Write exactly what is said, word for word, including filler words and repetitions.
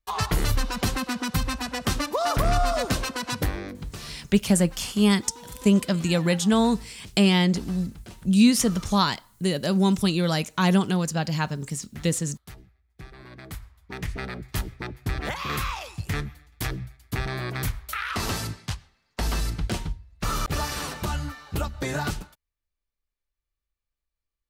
Because I can't think of the original. And you said the plot. At one point you were like, I don't know what's about to happen because this is...